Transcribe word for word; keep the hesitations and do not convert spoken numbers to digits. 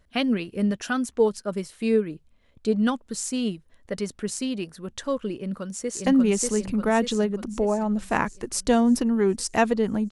Henry, in the transports of his fury, did not perceive that his proceedings were totally inconsistent. Enviously congratulated the boy on the fact that stones and roots evidently